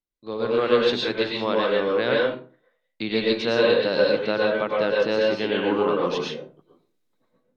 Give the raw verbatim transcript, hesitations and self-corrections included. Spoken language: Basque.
Gobernuaren sekretismoaren aurrean, irekitza eta herritarren parte hartzea ziren helburu nagusiak.